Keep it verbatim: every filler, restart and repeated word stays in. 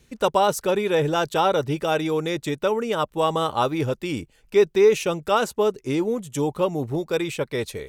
તપાસ કરી રહેલા ચાર અધિકારીઓને ચેતવણી આપવામાં આવી હતી કે તે શંકાસ્પદ એવું જ જોખમ ઊભું કરી શકે છે.